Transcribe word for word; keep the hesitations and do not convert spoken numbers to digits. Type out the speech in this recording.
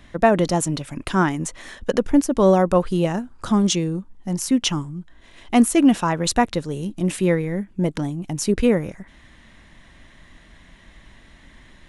about a dozen different kinds, but the principal are Bohea, Kongju, and Suchong, and signify respectively inferior, middling, and superior.